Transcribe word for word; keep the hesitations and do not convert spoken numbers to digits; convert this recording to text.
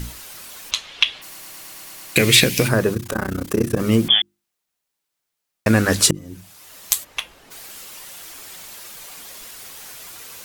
Kabishatu hari bitanu teza migi na chini